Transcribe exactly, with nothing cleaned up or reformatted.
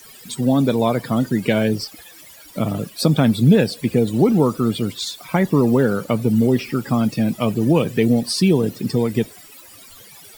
It's one that a lot of concrete guys uh, sometimes miss because woodworkers are hyper aware of the moisture content of the wood. They won't seal it until it gets